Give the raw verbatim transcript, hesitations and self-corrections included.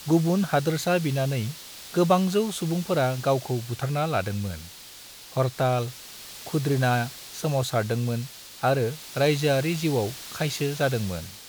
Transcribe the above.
गुबुन हादोरसा बिनानै गोबांजौ सुबुंफोरा गावखौ बुथारना लादोंमोन, हरताल, खुद्रिना सोमावसारदोंमोन आरो रायजोआरि जिउआव खायसो जादोंमोन।